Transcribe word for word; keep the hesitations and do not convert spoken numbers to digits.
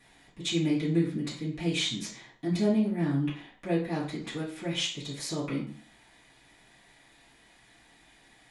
but she made a movement of impatience and, turning round, broke out into a fresh fit of sobbing.